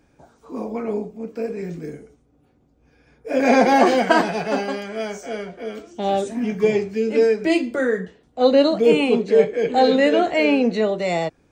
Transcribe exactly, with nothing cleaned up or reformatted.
Kalau putar ini. uh, you guys do that? Big Bird. A little angel. A little angel, Dad.